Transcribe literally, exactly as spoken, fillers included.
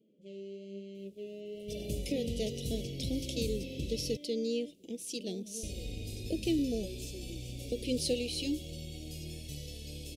Que d'être tranquille, de se tenir en silence. Aucun mot, aucune solution.